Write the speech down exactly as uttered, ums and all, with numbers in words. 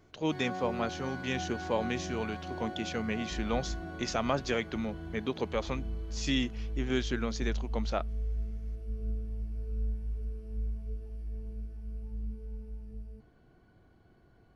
trop d'informations ou bien se former sur le truc en question, mais il se lance et ça marche directement. Mais d'autres personnes, si ils veulent se lancer des trucs comme ça,